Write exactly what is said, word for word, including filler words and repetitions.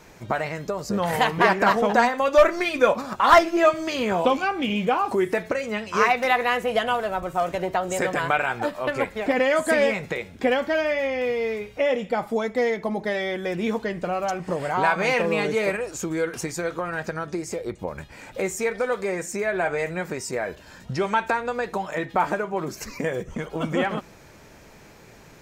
Pareja entonces. No, y hasta juntas son... hemos dormido. ¡Ay, Dios mío! Son amigas. Cuy te preñan y... Ay, mira, Nancy, ya no hables más, por favor, que te está hundiendo. Se está embarrando. Okay. Creo que... Siguiente. Creo que Erika fue que como que le dijo que entrara al programa. La Bernie ayer subió, se hizo con esta noticia y pone: es cierto lo que decía la Bernie oficial. Yo matándome con el pájaro por ustedes. Un día más.